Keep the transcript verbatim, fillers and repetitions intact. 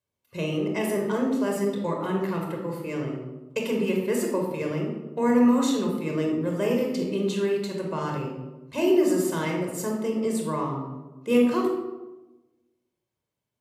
Pain as an unpleasant or uncomfortable feeling. It can be a physical feeling or an emotional feeling related to injury to the body. Pain is a sign that something is wrong. The uncomfortable